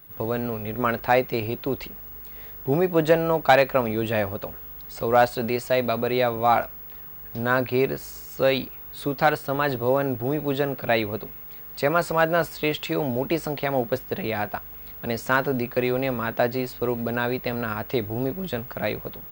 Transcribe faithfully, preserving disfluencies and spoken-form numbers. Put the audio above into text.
ભવનનું નિર્માણ થાય તે હેતુથી ભૂમિપૂજનનો કાર્યક્રમ યોજાયો હતો. સૌરાષ્ટ્ર દેસાઈ બાબરિયાવાડ ના ઘેર સઈ સુથાર સમાજ ભવન ભૂમિપૂજન કરાયું હતું, જેમાં સમાજના શ્રેષ્ઠીઓ મોટી સંખ્યામાં ઉપસ્થિત રહ્યા હતા અને સાત દીકરીઓને માતાજી સ્વરૂપ બનાવી તેમના હાથે ભૂમિપૂજન કરાયું હતું.